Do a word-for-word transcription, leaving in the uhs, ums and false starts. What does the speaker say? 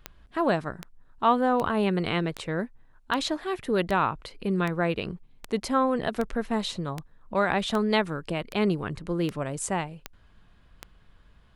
However, although I am an amateur, I shall have to adopt, in my writing, the tone of a professional, or I shall never get anyone to believe what I say.